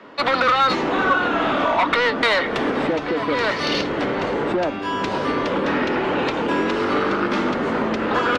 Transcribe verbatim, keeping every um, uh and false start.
Bundaran. Oke. Siap, siap, siap. Siap.